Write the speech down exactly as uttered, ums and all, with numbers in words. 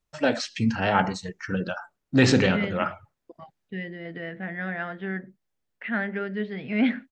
Netflix 平台啊这些之类的，类似这样的，对对吧？对对对，反正然后就是看了之后，就是因为